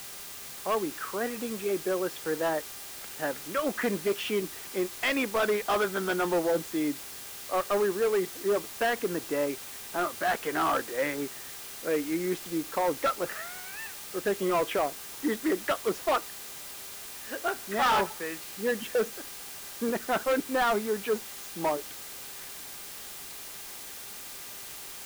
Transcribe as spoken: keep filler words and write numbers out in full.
Are we crediting Jay Billis for that? Have no conviction in anybody other than the number one seed. Are, are we really, you know, back in the day, I don't know, back in our day, uh, you used to be called gutless. We're taking all chalk. You used to be a gutless fuck. Now, you're just, now, now you're just smart.